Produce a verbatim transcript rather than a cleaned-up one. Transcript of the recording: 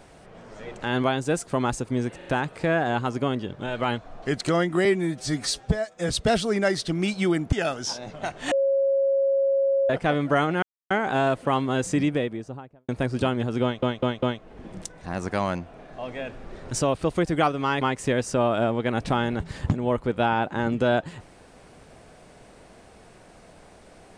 And Brian Zisk from Massive Music Tech. Uh, how's it going, uh, Brian? It's going great, and it's expe especially nice to meet you in Pios. uh, Kevin Browner uh, from uh, C D Baby. So hi, Kevin. Thanks for joining me. How's it going? Going, going, going. How's it going? All good. So feel free to grab the mic mics here. So uh, we're gonna try and and work with that. And uh,